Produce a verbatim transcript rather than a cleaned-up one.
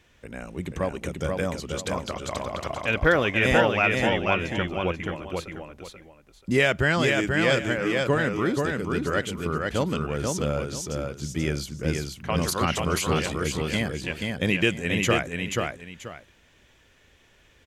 Right now, we could probably cut that down. So just talk, talk, talk, talk, talk. And apparently, again, Paul absolutely wanted to do what he wanted to say. Yeah, apparently, yeah, apparently, according to Bruce, the direction for Pillman was to be as as most controversial as you can, and he did, and he tried, and he tried, and he tried.